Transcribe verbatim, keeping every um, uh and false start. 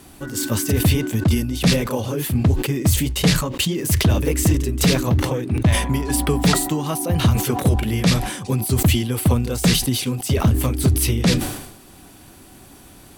Das, was dir fehlt, wird dir nicht mehr geholfen. Mucke ist wie Therapie, ist klar, wechsel den Therapeuten. Mir ist bewusst, du hast einen Hang für Probleme und so viele von, dass sich nicht lohnt, sie anfangen zu zählen.